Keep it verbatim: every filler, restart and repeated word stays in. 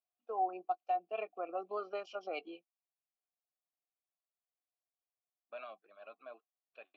o impactante recuerdas vos de esa serie? Bueno, primero me gustaría